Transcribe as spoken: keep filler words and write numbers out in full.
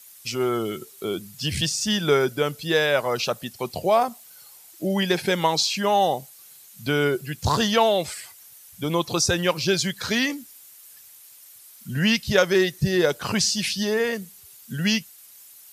Je, euh, difficile d'un Pierre chapitre trois, où il est fait mention de, du triomphe de notre Seigneur Jésus-Christ, lui qui avait été crucifié, lui